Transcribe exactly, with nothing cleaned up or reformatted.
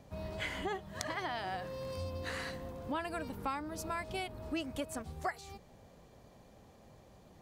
Want to go to the farmer's market? We can get some fresh